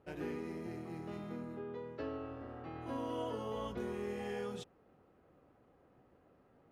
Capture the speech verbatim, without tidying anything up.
Oh, Deus.